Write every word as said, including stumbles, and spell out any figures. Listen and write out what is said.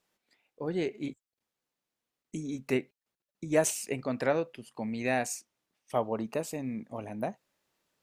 Oye, y, y te ¿y has encontrado tus comidas favoritas en Holanda?